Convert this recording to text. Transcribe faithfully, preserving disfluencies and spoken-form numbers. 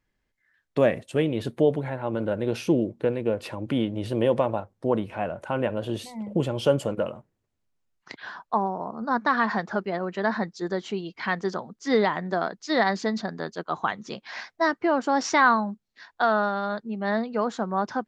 对，所以你是拨不开它们的那个树跟那个墙壁，你是没有办法剥离开了，它们两个是嗯。互相生存的了。哦，那那还很特别，我觉得很值得去一看这种自然的、自然生成的这个环境。那譬如说像，呃，你们有什么特